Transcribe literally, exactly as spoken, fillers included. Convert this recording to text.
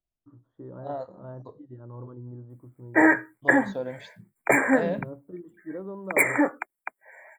Şey hayat, Ha, hayat do- değil ya, normal İngilizce kursuna gidiyor. doğru söylemiştin. E, Nasıl biraz onu da aldım.